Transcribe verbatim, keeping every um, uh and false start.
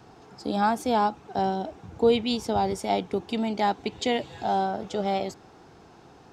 सो so, यहाँ से आप आ, कोई भी सवाल से डॉक्यूमेंट आप पिक्चर आ, जो है